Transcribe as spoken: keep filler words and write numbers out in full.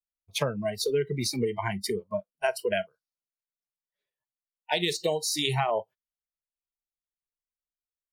term, right? So there could be somebody behind Tua, but that's whatever. I just don't see how